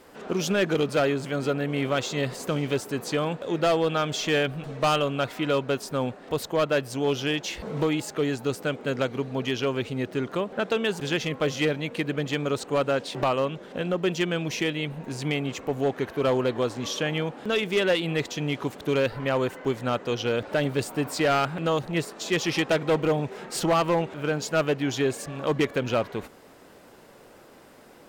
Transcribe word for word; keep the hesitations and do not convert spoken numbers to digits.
różnego rodzaju związanymi właśnie z tą inwestycją. Udało nam się balon na chwilę obecną poskładać, złożyć. Boisko jest dostępne dla grup młodzieżowych i nie tylko. Natomiast wrzesień, październik, kiedy będziemy rozkładać balon, no będziemy musieli zmienić powłokę, która uległa zniszczeniu. No i wiele innych czynników, które miały wpływ na to, że ta inwestycja no, nie cieszy się tak dobrą sławą, wręcz nawet już jest obiektem żartów.